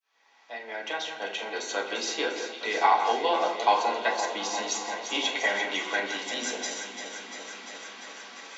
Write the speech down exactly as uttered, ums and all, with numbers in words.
And we are just scratching the surface here. There are over a thousand bat species, each carrying different diseases.